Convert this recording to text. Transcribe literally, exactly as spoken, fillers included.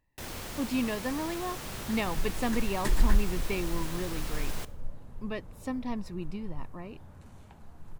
Oh, do you know them really well? No, but somebody else told me that they were really great. But sometimes we do that, right?